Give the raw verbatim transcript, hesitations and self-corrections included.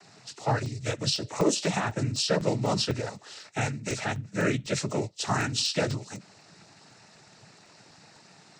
party that was supposed to happen several months ago, and they've had very difficult times scheduling.